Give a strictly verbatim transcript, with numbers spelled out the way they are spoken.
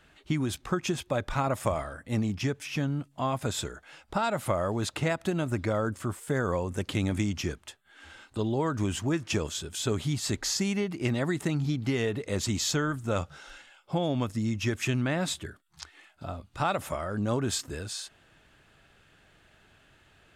He was purchased by Potiphar, an Egyptian officer. Potiphar was captain of the guard for Pharaoh, the king of Egypt. The Lord was with Joseph, so he succeeded in everything he did as he served the home of the Egyptian master. Uh, Potiphar noticed this.